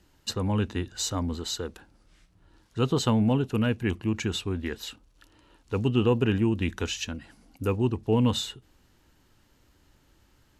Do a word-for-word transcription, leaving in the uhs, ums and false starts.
misle moliti samo za sebe. Zato sam u molitvu najprije uključio svoju djecu. Da budu dobri ljudi i kršćani. Da budu ponos